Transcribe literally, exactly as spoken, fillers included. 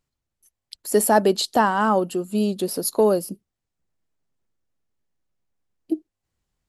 Você sabe editar áudio, vídeo, essas coisas?